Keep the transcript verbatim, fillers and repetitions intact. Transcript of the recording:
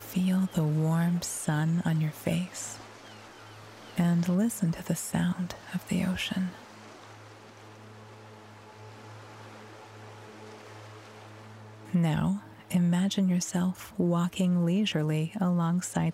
Feel the warm sun on your face and listen to the sound of the ocean. Now, imagine yourself walking leisurely alongside